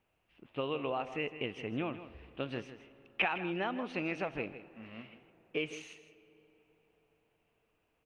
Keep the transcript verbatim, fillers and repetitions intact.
Todo lo hace el Señor. Entonces, caminamos en esa fe. Uh-huh. Es